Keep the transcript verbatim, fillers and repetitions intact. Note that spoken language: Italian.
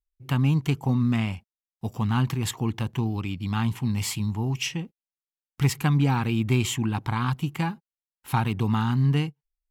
direttamente con me o con altri ascoltatori di Mindfulness in Voce per scambiare idee sulla pratica, fare domande